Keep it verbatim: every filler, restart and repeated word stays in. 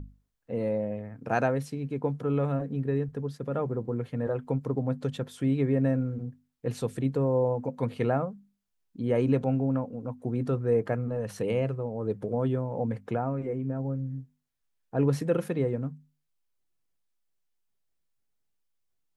Eh, rara vez sí que compro los ingredientes por separado, pero por lo general compro como estos chap suey que vienen el sofrito co- congelado y ahí le pongo uno- unos cubitos de carne de cerdo o de pollo o mezclado y ahí me hago en... Algo así te refería yo, ¿no?